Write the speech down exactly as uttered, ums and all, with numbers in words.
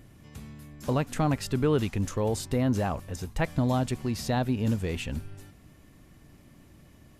Electronic stability control stands out as a technologically savvy innovation.